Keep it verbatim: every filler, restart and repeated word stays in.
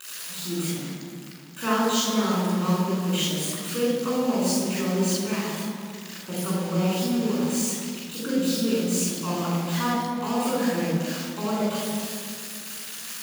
Heat. Crouched down among the bushes, afraid almost to draw his breath, but from where he was, he could hear his awe and had overheard all that